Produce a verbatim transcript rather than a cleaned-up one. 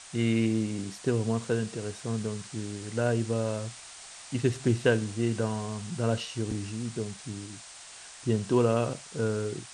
Et c'était vraiment très intéressant. Donc euh, là, il va, il s'est spécialisé dans, dans la chirurgie. Donc euh, bientôt là, euh,